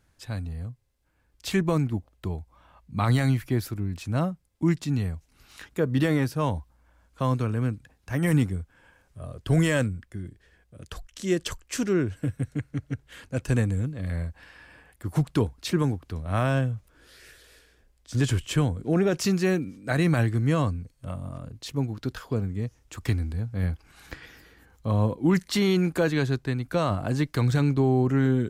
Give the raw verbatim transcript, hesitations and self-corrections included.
차 아니에요? 칠 번 국도 망향휴게소를 지나 울진이에요. 그러니까 밀양에서 강원도 가려면 당연히 그 어, 동해안 그 어, 토끼의 척추를 나타내는 예, 그 국도 칠 번 국도. 아유 진짜 좋죠. 오늘 같이 이제 날이 맑으면 어, 칠 번 국도 타고 가는 게 좋겠는데요. 예. 어, 울진까지 가셨다니까 아직 경상도를